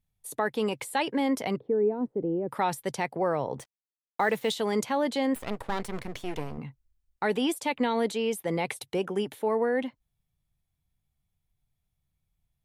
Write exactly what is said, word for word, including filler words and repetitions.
sparking excitement and curiosity across the tech world. Artificial intelligence and quantum computing. Are these technologies the next big leap forward?